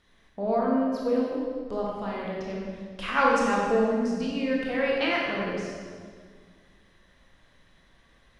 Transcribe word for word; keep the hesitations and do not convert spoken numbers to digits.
Horns, Will, Bluff fired at him. Cows have horns, deer carry antlers.